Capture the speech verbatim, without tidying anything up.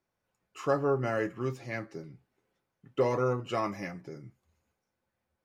Trevor married Ruth Hampton, daughter of John Hampden.